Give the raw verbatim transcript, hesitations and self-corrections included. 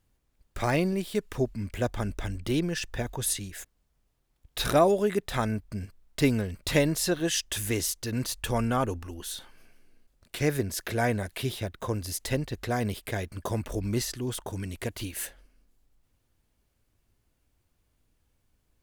Peinliche Puppen plappern pandemisch perkussiv. Traurige Tanten tingeln tänzerisch twistend Tornado-Blues. Kevins Kleiner kichert konsistente Kleinigkeiten kompromisslos kommunikativ.